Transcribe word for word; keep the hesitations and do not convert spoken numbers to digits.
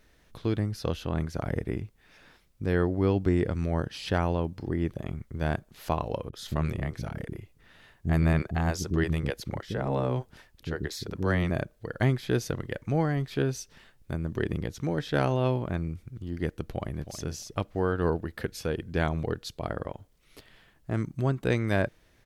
including social anxiety, there will be a more shallow breathing that follows from the anxiety. And then as the breathing gets more shallow, it triggers to the brain that we're anxious and we get more anxious. Then the breathing gets more shallow and you get the point. It's this upward, or we could say downward spiral. And one thing that